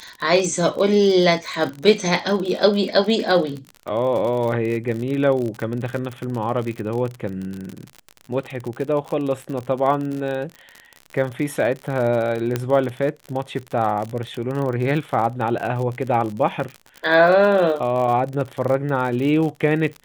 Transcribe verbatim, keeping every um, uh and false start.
عايزة اقول لك حبيتها قوي قوي قوي قوي. اه اه هي جميلة، وكمان دخلنا في فيلم عربي كده هو كان مضحك وكده وخلصنا طبعا. كان في ساعتها الاسبوع اللي فات ماتش بتاع برشلونة والريال، فقعدنا على قهوة كده على البحر. اه اه قعدنا اتفرجنا عليه، وكانت